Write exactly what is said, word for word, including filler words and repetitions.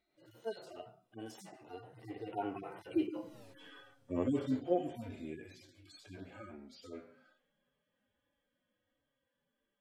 going back to people. Well, the most important thing here is to keep steady hands. So